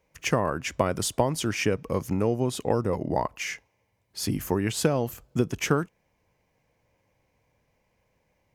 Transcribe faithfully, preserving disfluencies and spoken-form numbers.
charge by the sponsorship of Novus Ordo Watch. See for yourself that the Church